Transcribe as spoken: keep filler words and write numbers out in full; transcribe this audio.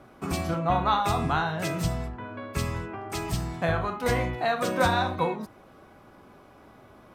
On our minds. Have a drink, have a drive, go